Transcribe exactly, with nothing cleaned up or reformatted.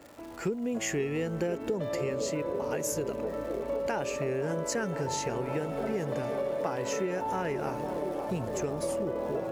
昆明学院的冬天是白色的，大雪让整个校园变得白雪皑皑，银装素裹。